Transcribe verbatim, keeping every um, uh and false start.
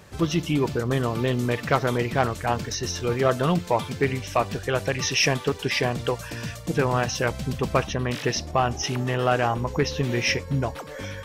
positivo perlomeno nel mercato americano, che anche se se lo ricordano un pochi, per il fatto che l'Atari seicento e ottocento potevano essere appunto parzialmente espansi nella RAM, questo invece no.